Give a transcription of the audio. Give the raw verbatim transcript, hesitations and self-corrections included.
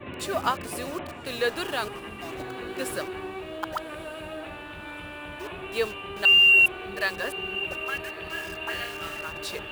چھُ اکھ زیوٗٹھ تہٕ لیوٚدُر رنٛگُک قٕسم یِم رنٛگس مدد منٛز بدل آسان چھِ۔